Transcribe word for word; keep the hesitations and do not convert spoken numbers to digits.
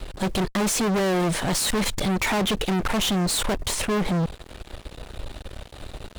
Like an icy wave, a swift and tragic impression swept through him.